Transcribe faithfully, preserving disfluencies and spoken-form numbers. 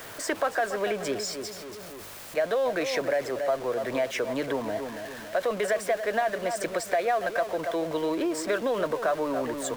Часы показывали десять. Я долго еще бродил по городу, ни о чем не думая. Потом безо всякой надобности постоял на каком-то углу и свернул на боковую улицу.